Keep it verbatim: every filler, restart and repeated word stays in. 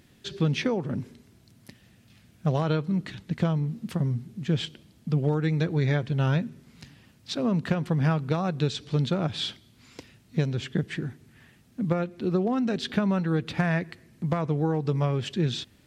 discipline children. A lot of them come from just the wording that we have tonight. Some of them come from how God disciplines us in the Scripture. But the one that's come under attack by the world the most is